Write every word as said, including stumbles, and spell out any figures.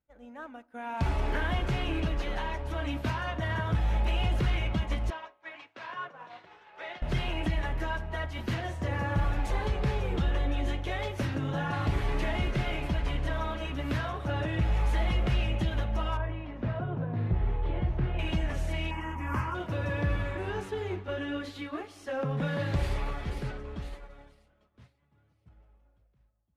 Not my crowd. nineteen, but you act twenty-five now. Being sweet, but you talk pretty proud. Ripped jeans in a cup that you just down. Take me, but the music ain't too loud. Trade takes, but you don't even know her. Save me till the party is over. Kiss me in the seat of your Rover. Real sweet, but I wish you were sober.